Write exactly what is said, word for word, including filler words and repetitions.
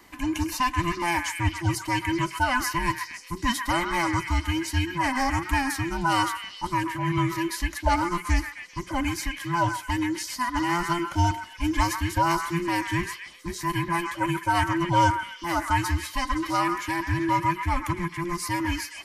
In consecutive match feat was taken to five sets, but this time round the thirteen seed ran out of gas in the last, eventually losing six one in the fifth, the twenty-six-year-old spending seven hours on court in just his last two matches. This set he ranked twenty-five on the board, now faces seven-time champion Novak Djokovic in the semis.